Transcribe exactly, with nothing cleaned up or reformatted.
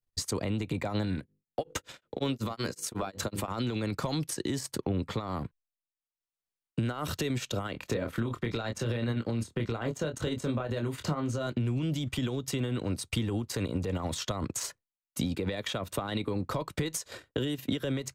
ist zu Ende gegangen. Ob und wann es zu weiteren Verhandlungen kommt, ist unklar. Nach dem Streik der Flugbegleiterinnen und Begleiter treten bei der Lufthansa nun die Pilotinnen und Piloten in den Ausstand. Die Gewerkschaft Vereinigung Cockpit rief ihre Mitglieder